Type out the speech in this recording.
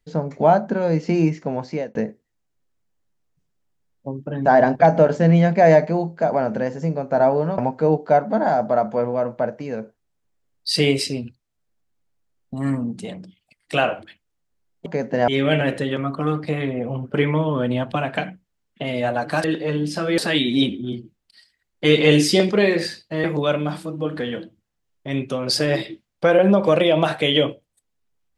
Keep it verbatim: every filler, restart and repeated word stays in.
Son cuatro y sí, como siete. O sea, comprendo. eran catorce niños que había que buscar, bueno, trece sin contar a uno, tenemos que buscar para, para poder jugar un partido. Sí, sí, mm, entiendo. Claro. Que teníamos, Y bueno, este, yo me acuerdo que un primo venía para acá, eh, a la casa, él, él sabía, o sea, y, y- y, eh, él siempre es eh, jugar más fútbol que yo. Entonces, pero él no corría más que yo.